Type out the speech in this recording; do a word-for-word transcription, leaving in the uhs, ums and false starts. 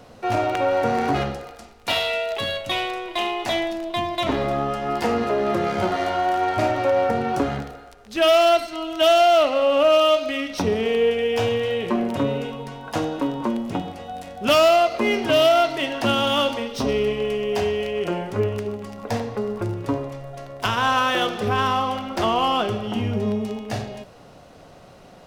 Just love me, cherry. Love me, love me, love me, cherry. I am counting on you.